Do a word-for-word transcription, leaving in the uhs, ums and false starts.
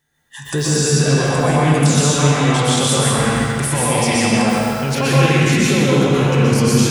This is a point of so many years of suffering before